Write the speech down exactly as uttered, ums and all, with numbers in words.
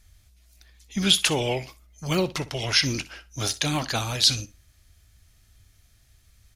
He was tall, well-proportioned, with dark eyes and